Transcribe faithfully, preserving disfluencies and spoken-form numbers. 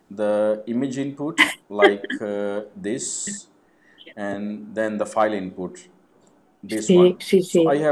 the image input like uh, this, and then the file input, this sí, one. Sí, sí. So I have